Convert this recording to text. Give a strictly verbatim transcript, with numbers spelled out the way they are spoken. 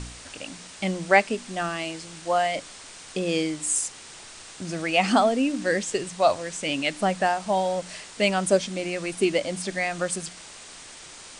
marketing and recognize what is the reality versus what we're seeing. It's like that whole thing on social media. We see the Instagram versus